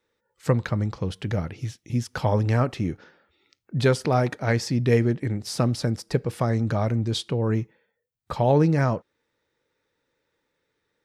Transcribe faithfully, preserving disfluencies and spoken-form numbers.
from coming close to God. He's he's calling out to you. Just like I see David, in some sense, typifying God in this story, calling out